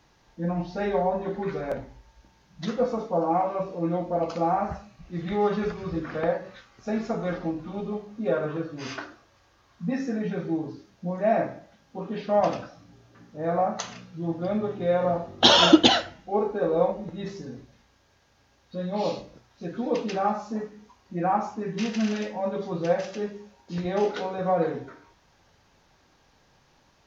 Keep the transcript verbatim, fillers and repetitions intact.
e não sei onde o puseram. Dito essas palavras, olhou para trás e viu a Jesus em pé, sem saber contudo que era Jesus. Disse-lhe Jesus: mulher, por que choras? Ela, julgando que era hortelão, disse-lhe: Senhor, se tu o tiraste, tiraste, diz-me onde o puseste, e eu o levarei.